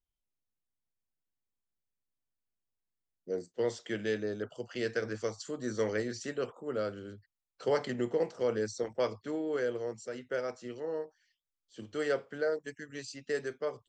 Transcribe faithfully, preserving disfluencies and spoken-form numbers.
Mais je pense que les, les, les propriétaires des fast-food, ils ont réussi leur coup là. Je crois qu'ils nous contrôlent. Ils sont partout et elles rendent ça hyper attirant. Surtout, il y a plein de publicités de partout.